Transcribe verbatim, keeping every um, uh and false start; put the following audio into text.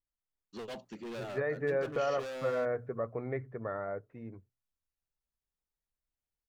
بالظبط كده، ازاي ان انت ت- مش تعرف آه، تبقى كونكت مع تيم؟